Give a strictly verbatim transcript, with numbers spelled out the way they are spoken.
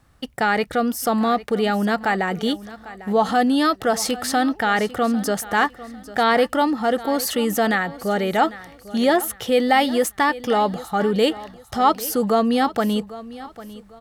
कार्यक्रमसम्म पुर्याउनका लागि वहनीय प्रशिक्षण कार्यक्रम जस्ता कार्यक्रमहरूको सृजना गरेर यस खेललाई यस्ता क्लबहरूले थप सुगम्य पनि